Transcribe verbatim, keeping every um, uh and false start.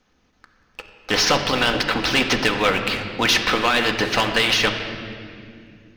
The supplement completed the work, which provided the foundation